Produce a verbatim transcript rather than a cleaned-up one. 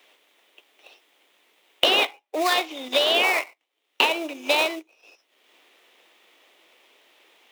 it was there, and then